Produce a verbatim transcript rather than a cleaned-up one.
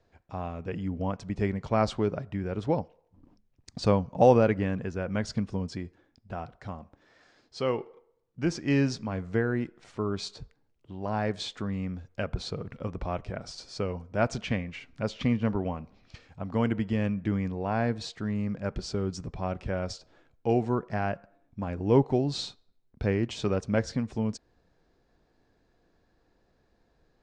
uh, that you want to be taking a class with, I do that as well. So all of that, again, is at Mexican Fluency dot com. So this is my very first live stream episode of the podcast. So that's a change. That's change number one. I'm going to begin doing live stream episodes of the podcast over at my locals page. So that's Mexican Fluency.